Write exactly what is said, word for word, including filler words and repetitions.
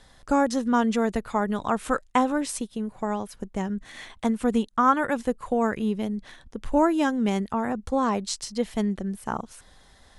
Guards of Monsieur the Cardinal are forever seeking quarrels with them, and for the honor of the corps even, the poor young men are obliged to defend themselves.